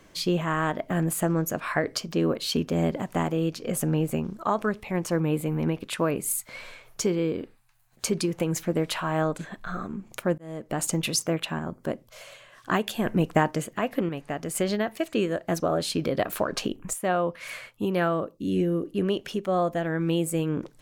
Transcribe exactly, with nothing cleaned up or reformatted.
she had and the semblance of heart to do what she did at that age is amazing. All birth parents are amazing. They make a choice to to do things for their child, um, for the best interest of their child. But I can't make that, de- I couldn't make that decision at fifty as well as she did at fourteen. So, you know, you, you meet people that are amazing